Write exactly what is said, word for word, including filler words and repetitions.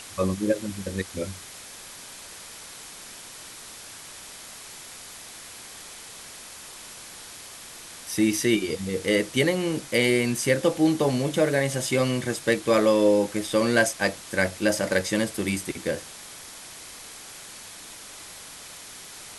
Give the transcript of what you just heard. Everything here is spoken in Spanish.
Cuando miras hacia arriba, sí, sí, eh, eh, tienen eh, en cierto punto mucha organización respecto a lo que son las, atrac- las atracciones turísticas.